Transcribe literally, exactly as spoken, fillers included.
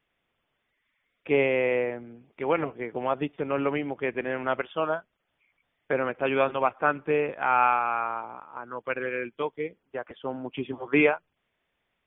que, que bueno, que como has dicho no es lo mismo que tener una persona, pero me está ayudando bastante a, a no perder el toque, ya que son muchísimos días